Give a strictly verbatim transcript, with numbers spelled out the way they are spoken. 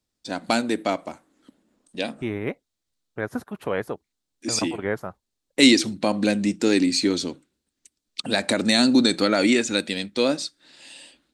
O sea, pan de papa, ¿ya? ¿Qué? Pero se escucho eso en una Sí. hamburguesa. Ey, es un pan blandito delicioso. La carne Angus de toda la vida, se la tienen todas.